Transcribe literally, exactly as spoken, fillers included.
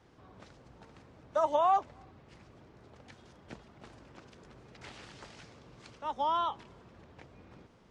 大黄，大黄，